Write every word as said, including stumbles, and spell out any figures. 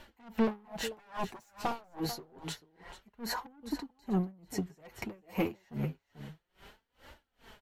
Avalanche by the ski resort. It was hard to determine its exact location.